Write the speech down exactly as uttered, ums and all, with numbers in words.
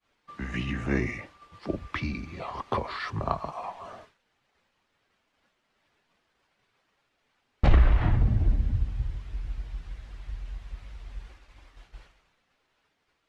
Vivez vos pires cauchemars.